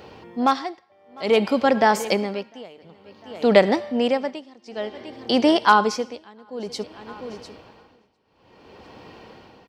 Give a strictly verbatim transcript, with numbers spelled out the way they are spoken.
മഹദ് രഘുബർ ദാസ് എന്ന വ്യക്തിയായിരുന്നു. തുടർന്ന് നിരവധി ഹർജികൾ ഇതേ ആവശ്യത്തെ അനുകൂലിച്ചു അനുകൂലിച്ചു